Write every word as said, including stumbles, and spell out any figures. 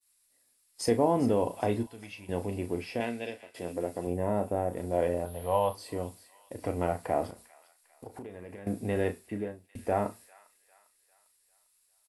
Secondo, hai tutto vicino, quindi puoi scendere, farti una bella camminata, riandare al negozio e tornare a casa. Oppure nelle, gran- nelle più grandi città